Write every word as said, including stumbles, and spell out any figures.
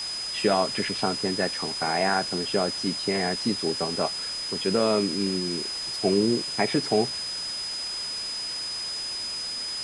需要就是上天在惩罚呀，可能需要祭天呀、祭祖等等。我觉得，嗯，从还是从